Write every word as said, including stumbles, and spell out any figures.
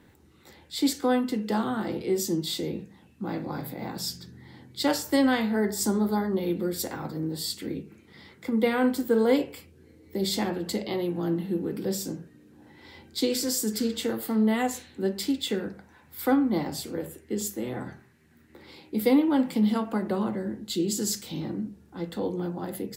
"She's going to die, isn't she?" my wife asked. Just then I heard some of our neighbors out in the street. "Come down to the lake," they shouted to anyone who would listen. Jesus, the teacher from Naz- the teacher from Nazareth, is there. "If anyone can help our daughter, Jesus can," I told my wife